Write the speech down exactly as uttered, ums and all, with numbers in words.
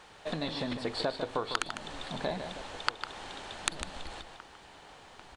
definitions except the first one. Okay?